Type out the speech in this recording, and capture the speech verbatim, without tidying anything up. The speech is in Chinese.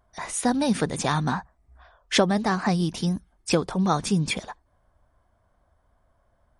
三妹夫的家吗？守门大汉一听就通报进去了。